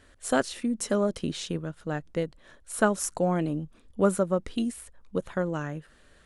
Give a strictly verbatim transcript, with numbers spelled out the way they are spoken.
Such futility, she reflected, self-scorning, was of a piece with her life.